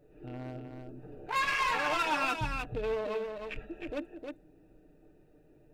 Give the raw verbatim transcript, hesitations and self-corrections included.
Um, ah!